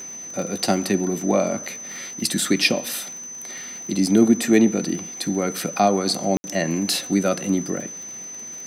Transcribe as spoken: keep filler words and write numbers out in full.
a, a timetable of work is to switch off. It is no good to anybody to work for hours on end without any break.